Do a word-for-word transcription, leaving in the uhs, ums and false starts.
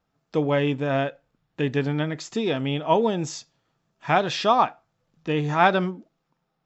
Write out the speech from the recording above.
the way that they did in N X T. I mean, Owens had a shot. They had him